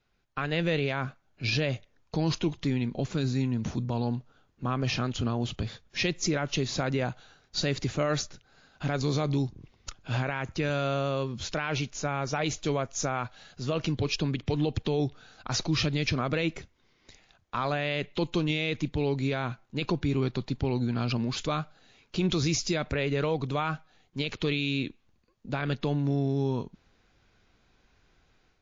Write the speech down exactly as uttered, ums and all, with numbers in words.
a neveria, že konštruktívnym, ofenzívnym futbalom máme šancu na úspech. Všetci radšej sadia safety first, hrať zozadu, hrať, e, strážiť sa, zaisťovať sa, s veľkým počtom byť pod loptou a skúšať niečo na break. Ale toto nie je typológia, nekopíruje to typológiu nášho mužstva. Kým to zistia, prejde rok, dva, niektorí, dajme tomu,